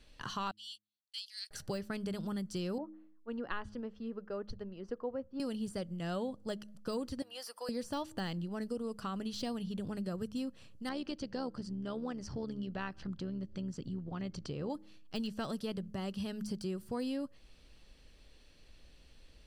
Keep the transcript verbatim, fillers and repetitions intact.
hobby that your ex-boyfriend didn't want to do when you asked him if he would go to the musical with you and he said no? Like, go to the musical yourself then. You want to go to a comedy show and he didn't want to go with you? Now you get to go because no one is holding you back from doing the things that you wanted to do and you felt like you had to beg him to do for you.